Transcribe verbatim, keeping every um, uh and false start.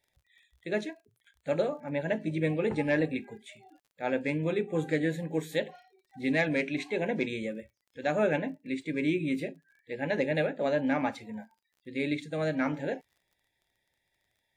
ঠিক আছে, ধরো আমি এখানে পিজি বেঙ্গলি জেনারেলে ক্লিক করছি, তাহলে বেঙ্গলি পোস্ট গ্রাজুয়েশন কোর্সের জেনারেল মেরিট লিস্টে এখানে বেরিয়ে যাবে। তো দেখো এখানে লিস্টে বেরিয়ে গিয়েছে, এখানে দেখে নেবে তোমাদের নাম আছে কিনা। যদি এই লিস্টে তোমাদের নাম থাকে